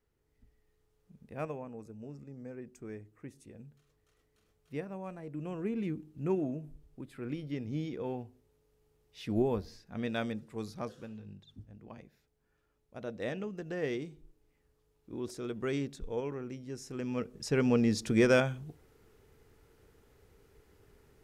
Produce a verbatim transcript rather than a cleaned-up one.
The other one was a Muslim married to a Christian. The other one, I do not really know which religion he or she was. I mean, I mean, it was husband and, and wife. But at the end of the day, we will celebrate all religious ceremonies together